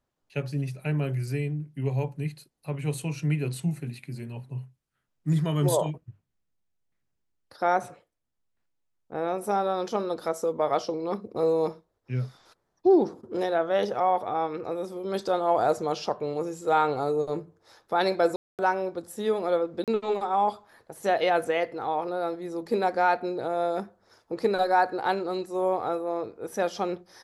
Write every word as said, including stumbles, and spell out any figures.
Ich habe sie nicht einmal gesehen, überhaupt nicht. Habe ich auf Social Media zufällig gesehen auch noch. Nicht mal beim Wow, Stalken. krass. Ja, das ist ja dann schon eine krasse Überraschung, ne? Also, Ja. puh, nee, da wäre ich auch, ähm, also das würde mich dann auch erstmal schocken, muss ich sagen. Also, vor allen Dingen bei so langen Beziehungen oder Bindungen auch, das ist ja eher selten auch, ne? Dann wie so Kindergarten, äh, vom Kindergarten an und so. Also, ist ja schon.